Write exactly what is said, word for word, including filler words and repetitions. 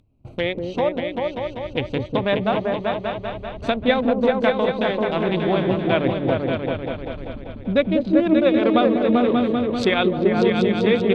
¿Es esto verdad? Santiago catorce averiguemos la respuesta. ¿De qué sirve, hermano, si algún